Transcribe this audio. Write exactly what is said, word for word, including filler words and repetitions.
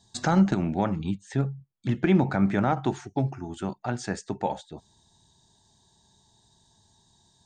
Nonostante un buon inizio, il primo campionato fu concluso al sesto posto.